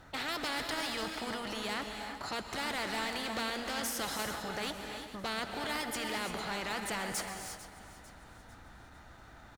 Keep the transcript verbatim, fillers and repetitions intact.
यहाँबाट यो पुरुलिया, खत्रा र रानीबान्ध सहर हुँदै बाँकुरा जिल्ला भएर जान्छ।